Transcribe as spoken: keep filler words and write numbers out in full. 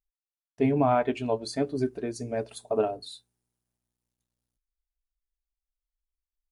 Tem uma área de novecentos e treze metros quadrados.